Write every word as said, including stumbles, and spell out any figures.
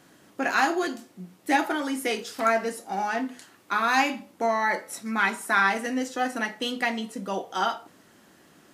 But I would definitely say try this on. I bought my size in this dress, and I think I need to go up.